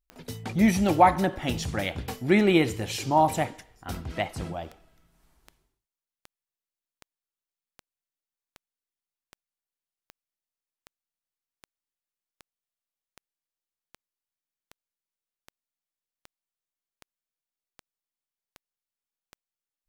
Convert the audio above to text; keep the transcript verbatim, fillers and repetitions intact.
Using the Wagner paint sprayer really is the smarter and better way.